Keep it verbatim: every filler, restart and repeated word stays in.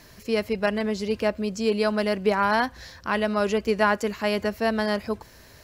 فيها في برنامج ريكاب ميدي اليوم الأربعاء على موجات إذاعة الحياة. فمن الحكم